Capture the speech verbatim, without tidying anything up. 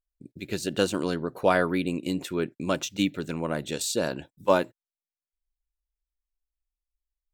because it doesn't really require reading into it much deeper than what I just said. But